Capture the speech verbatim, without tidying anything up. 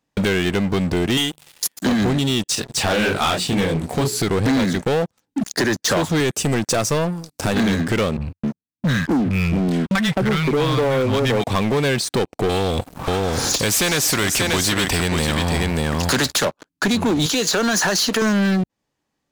이런 분들이 음. 본인이 지, 잘 아시는 코스로 해가지고 음. 그렇죠. 소수의 팀을 짜서 다니는 음. 그런 음. 음. 하긴 그런, 그런 거 어디 뭐 광고 낼 수도 없고 어, 에스엔에스로 이렇게 에스엔에스로 모집이 되겠네요. 모집이 되겠네요. 그렇죠. 그리고 음. 이게 저는 사실은